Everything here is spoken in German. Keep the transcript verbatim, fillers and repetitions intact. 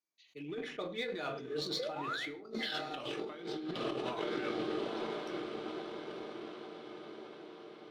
In Münchner Biergarten ist es Tradition, dass Speisen überall